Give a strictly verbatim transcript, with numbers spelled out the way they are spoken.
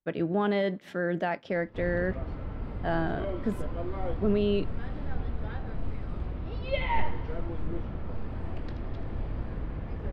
what he wanted for that character. Because uh, when we... Yeah!